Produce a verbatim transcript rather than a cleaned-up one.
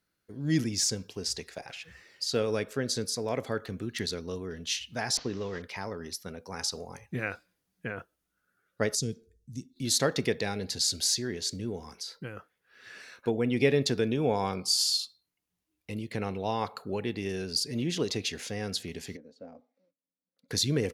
really simplistic fashion. So like, for instance, a lot of hard kombuchas are lower in vastly lower in calories than a glass of wine. Yeah. Yeah. Right. So the, you start to get down into some serious nuance. Yeah. But when you get into the nuance and you can unlock what it is, and usually it takes your fans for you to figure this out, because you may have